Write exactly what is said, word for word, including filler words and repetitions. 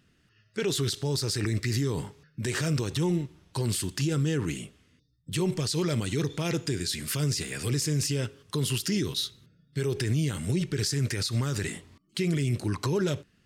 Pero su esposa se lo impidió, dejando a John con su tía Mary. John pasó la mayor parte de su infancia y adolescencia con sus tíos, pero tenía muy presente a su madre, quien le inculcó la